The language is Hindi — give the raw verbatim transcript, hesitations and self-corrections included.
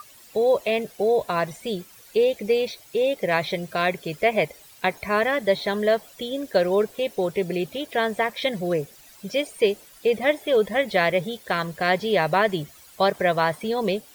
O N O R C एक देश एक राशन कार्ड के तहत अठारह दशमलव तीन करोड़ के पोर्टेबिलिटी ट्रांजैक्शन हुए, जिससे इधर से उधर जा रही कामकाजी आबादी और प्रवासियों में